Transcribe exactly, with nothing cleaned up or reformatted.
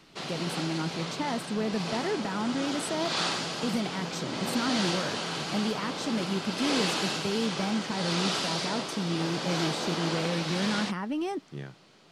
Getting something off your chest, where the better boundary to set is in action. It's not in word. And the action that you could do is if they then try to reach back out to you in a shitty way or you're not having it, yeah.